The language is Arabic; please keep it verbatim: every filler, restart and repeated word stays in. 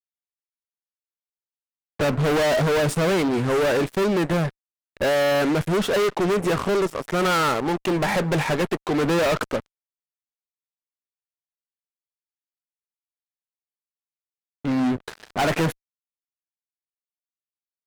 طب هو هو ثواني، هو الفيلم ده آه ما فيهوش اي كوميديا خالص؟ اصل انا ممكن بحب الحاجات الكوميدية اكتر. امم على كده.